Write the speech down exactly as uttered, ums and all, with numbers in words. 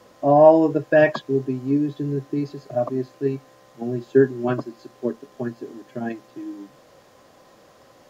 All of the facts will be used in the thesis, obviously, only certain ones that support the points that we're trying to